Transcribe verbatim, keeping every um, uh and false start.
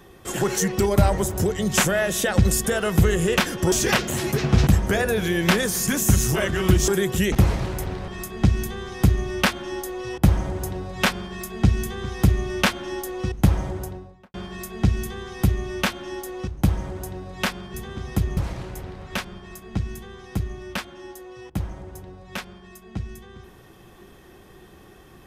What you thought I was putting trash out instead of a hit? But shit, better than this. This is regular shit to get.